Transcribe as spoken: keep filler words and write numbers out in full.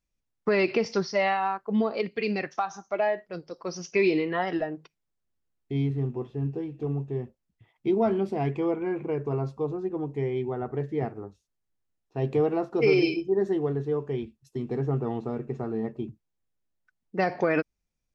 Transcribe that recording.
Puede que esto sea como el primer paso para de pronto cosas que vienen adelante. Sí, cien por ciento y como que igual, no sé, hay que verle el reto a las cosas y como que igual apreciarlas. O sea, hay que ver las cosas Sí, difíciles e igual decir, ok, está interesante, vamos a ver qué sale de aquí. de acuerdo.